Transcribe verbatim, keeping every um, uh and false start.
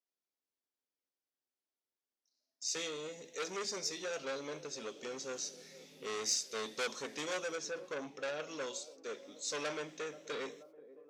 Sí, es muy sencilla realmente si lo piensas. Este, tu objetivo debe ser comprar los te- solamente